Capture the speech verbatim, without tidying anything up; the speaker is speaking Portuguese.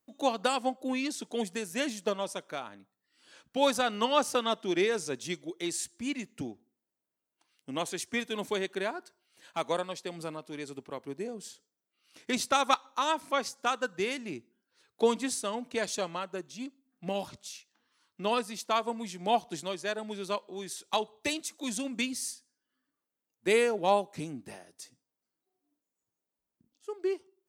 concordavam com isso, com os desejos da nossa carne. Pois a nossa natureza, digo, espírito, o nosso espírito não foi recriado? Agora nós temos a natureza do próprio Deus. Estava afastada dele, condição que é chamada de morte. Nós estávamos mortos, nós éramos os, os autênticos zumbis. The Walking Dead. Zumbi.